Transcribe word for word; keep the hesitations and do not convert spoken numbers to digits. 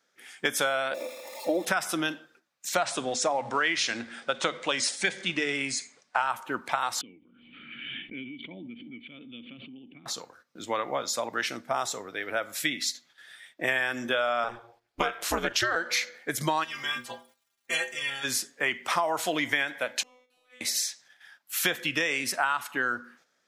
It's an Old Testament festival celebration that took place fifty days after Passover. It's called the, the, the Festival of Passover, is what it was, celebration of Passover. They would have a feast. And uh, but for the church, it's monumental. It is a powerful event that took place fifty days after